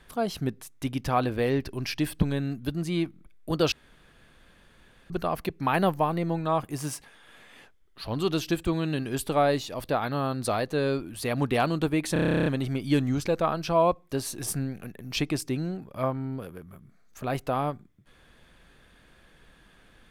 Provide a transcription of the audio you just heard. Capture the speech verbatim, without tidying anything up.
mit digitale Welt und Stiftungen, würden Sie unterscheiden, Bedarf gibt? Meiner Wahrnehmung nach ist es schon so, dass Stiftungen in Österreich auf der einen oder anderen Seite sehr modern unterwegs sind. Wenn ich mir Ihr Newsletter anschaue, das ist ein, ein schickes Ding. Ähm, vielleicht da